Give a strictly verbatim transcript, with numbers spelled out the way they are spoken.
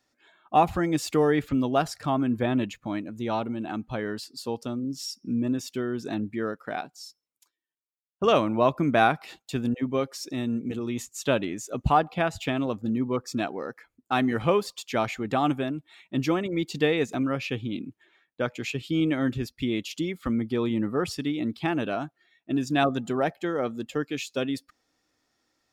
offering a story from the less common vantage point of the Ottoman Empire's sultans, ministers, and bureaucrats. Hello, and welcome back to the New Books in Middle East Studies, a podcast channel of the New Books Network. I'm your host, Joshua Donovan, and joining me today is Emrah Shaheen. Doctor Shaheen earned his P H D from McGill University in Canada and is now the director of the Turkish Studies